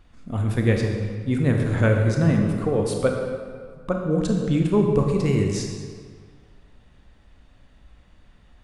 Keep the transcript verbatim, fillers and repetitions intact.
I'm forgetting. You've never heard his name, of course, but, but what a beautiful book it is!